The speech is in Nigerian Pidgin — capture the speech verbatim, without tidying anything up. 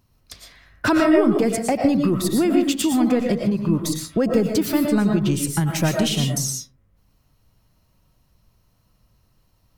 Cameroon gets ethnic groups wey reach two hundred ethnic groups wey get different languages and traditions.